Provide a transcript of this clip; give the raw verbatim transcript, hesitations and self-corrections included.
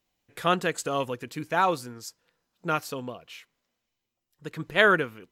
context of like the two thousands, not so much. The comparative